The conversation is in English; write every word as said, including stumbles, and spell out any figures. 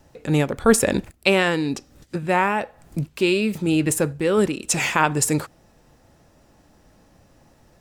any other person. And that gave me this ability to have this incredible